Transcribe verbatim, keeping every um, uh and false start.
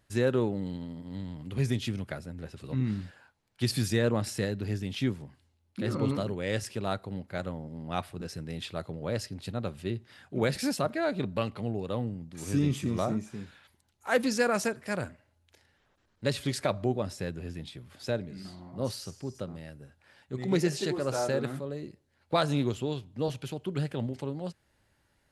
fizeram um, um, do Resident Evil, no caso, né? Hum. Que eles fizeram a série do Resident Evil. Não, eles botaram não. o Wesker lá como um cara, um afrodescendente lá como o Wesker, não tinha nada a ver. O Wesker, você sabe que é aquele bancão lourão do Resident sim, Evil sim, lá. Sim, sim. Aí fizeram a série, cara... Netflix acabou com a série do Resident Evil. Sério mesmo. Nossa, Nossa puta merda. Eu ninguém comecei a assistir aquela gostado, série e né? falei... Quase ninguém gostou. Nossa, o pessoal tudo reclamou. Falou, nossa...